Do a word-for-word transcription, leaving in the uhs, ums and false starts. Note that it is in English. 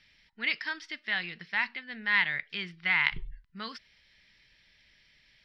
When it comes to failure, the fact of the matter is that most